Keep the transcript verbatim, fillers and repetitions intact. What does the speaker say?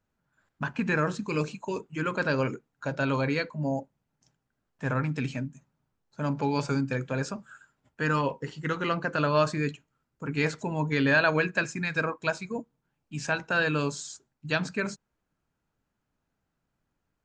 Más que terror psicológico, yo lo catagol- catalogaría como terror inteligente. Suena un poco pseudointelectual eso, pero es que creo que lo han catalogado así de hecho, porque es como que le da la vuelta al cine de terror clásico y salta de los jumpscares.